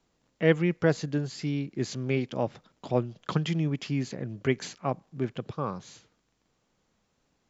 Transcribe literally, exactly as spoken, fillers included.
Every presidency is made of con- continuities and breaks up with the past.